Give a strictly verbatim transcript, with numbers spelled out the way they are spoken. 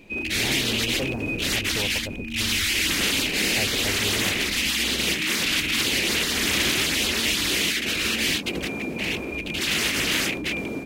นี้ก็ยังเป็นตัวปกติดีใครจะไปรู้ล่ะ